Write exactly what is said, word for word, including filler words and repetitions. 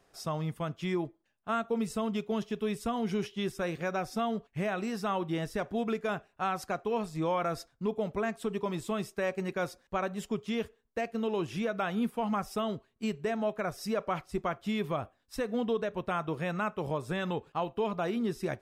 Ação infantil. A Comissão de Constituição, Justiça e Redação realiza a audiência pública às quatorze horas no Complexo de Comissões Técnicas para discutir tecnologia da informação e democracia participativa. Segundo o deputado Renato Roseno, autor da iniciativa,